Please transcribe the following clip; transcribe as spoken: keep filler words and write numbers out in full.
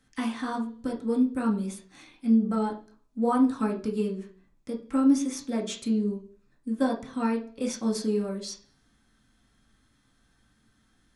I have but one promise, and but one heart to give. That promise is pledged to you. That heart is also yours.